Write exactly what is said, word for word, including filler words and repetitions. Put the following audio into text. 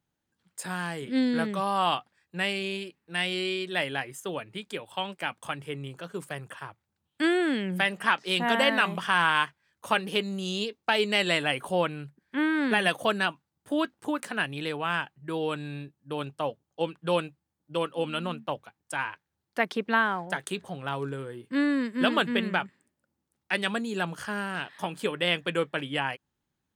ใช่ อืม แล้วก็ใน ในหลาย ๆ ส่วนที่เกี่ยวข้องกับคอนเทนต์นี้ ก็คือแฟนคลับ อืม แฟนคลับเอใงชก็ได้น่ ำพาคอนเทนต์นี้ไปในหลาย ๆ คน อืหม ลาย ๆ คนน่ะพูด พูดขนาดนี้เลยว่า โดน โดนตก อม โดน โดนอมแล้วนนตกอะ จาก จากคลิปเรา จากคลิปของเราเลย อืม แล้วเหมือนเป็นๆ ๆ แบบอัญมณีล้ำค่าของเขียวแดงไปโดยปริยาย